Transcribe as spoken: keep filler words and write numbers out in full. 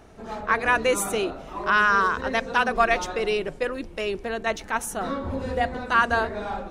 Agradecer a, a deputada Gorete Pereira pelo empenho, pela dedicação, deputada